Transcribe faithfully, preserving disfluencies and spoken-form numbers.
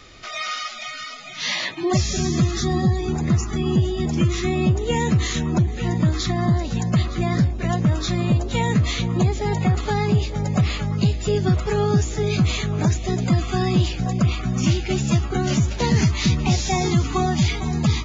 Мы продолжаем простые движения, мы продолжаем для продолжения. Не задавай эти вопросы, просто давай двигайся просто. Это любовь.